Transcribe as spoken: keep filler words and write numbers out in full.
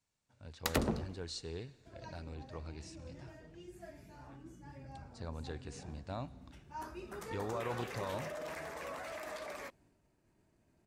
저와 여러분이 한 절씩 나누어 읽도록 하겠습니다. 제가 먼저 읽겠습니다. 여호와로부터